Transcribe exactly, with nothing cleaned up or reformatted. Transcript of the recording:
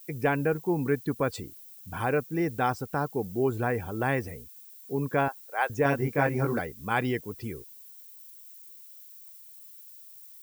अलेक्जान्डरको मृत्युपछि भारतले दासताको बोझलाई हल्लाएझैँ उनका राज्याधिकारीहरूलाई मारिएको थियो।